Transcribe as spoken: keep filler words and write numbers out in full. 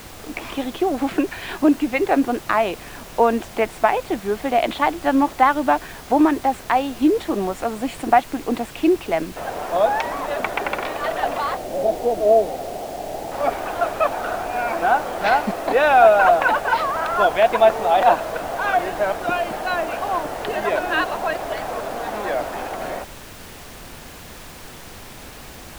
Kikiriki rufen und gewinnt dann so ein Ei. Und der zweite Würfel, der entscheidet dann noch darüber, wo man das Ei hintun muss. Also sich zum Beispiel unter das Kinn klemmen. Na, na, ja. So, wer hat die meisten Eier? Ich hab drei, drei. Oh, hier, hier. Hier.